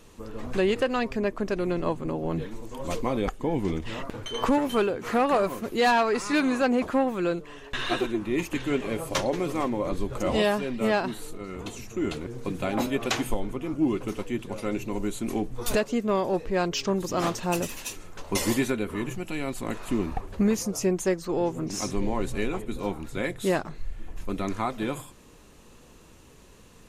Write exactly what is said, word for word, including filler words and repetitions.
Da jeet neun kënne Kontadonnen owen oron. Wat mat Dir Korwelen? Korwele Körf. Ja, ich will mis an he Korwelen. Also den Deeg, die können äh, Formen sammeln, also Körper ja, sind, da ja. muss, äh, muss strühen. Ne? Und dann geht das die Form von dem Ruhe. Das geht wahrscheinlich noch ein bisschen ob. Das geht noch ob, ja, eine Stunde bis anderthalb. Und wie ist ja der Fertigmaterial zur Aktion? Müssen sie sechs Uhr abends. Also morgens elf bis abends sechs. Ja. Und dann hat der